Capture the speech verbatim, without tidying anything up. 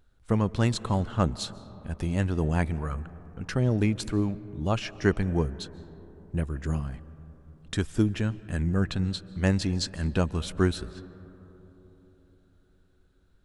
From a place called Hunt's, at the end of the wagon road, a trail leads through lush, dripping woods, never dry, to Thuja and Mertens, Menzies and Douglas spruces.